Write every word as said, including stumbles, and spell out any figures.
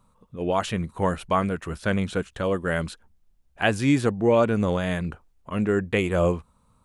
The Washington correspondents were sending such telegrams as these abroad in the land under date of